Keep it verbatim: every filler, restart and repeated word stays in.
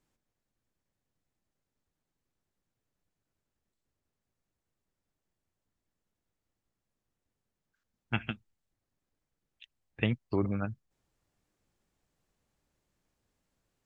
Tem tudo, né?